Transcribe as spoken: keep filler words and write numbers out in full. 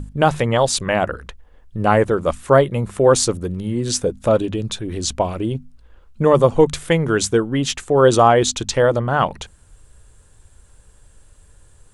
Nothing else mattered, neither the frightening force of the knees that thudded into his body, nor the hooked fingers that reached for his eyes to tear them out.